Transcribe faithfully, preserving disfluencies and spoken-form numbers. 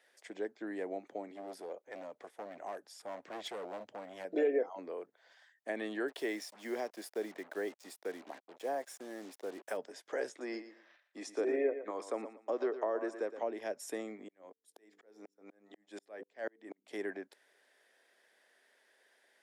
his trajectory. At one point, he was uh, in uh, performing arts, so I'm pretty sure at one point he had that yeah, yeah. download. And in your case, you had to study the greats. You studied Michael Jackson, you studied Elvis Presley, you studied yeah. you know some other artists that probably had same you know stage presence, and then you just like carried it and catered it.